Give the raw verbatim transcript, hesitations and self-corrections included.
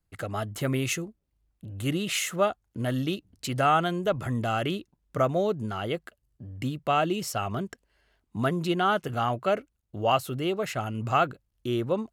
सामाजिकमाध्यमेषु गिरीश्वनल्लि, चिदानन्द भण्डारी, प्रमोद् नायक्, दीपाली सामन्त्, मञ्जिनाथ् गांव्कर्, वासुदेव शान्भाग एवं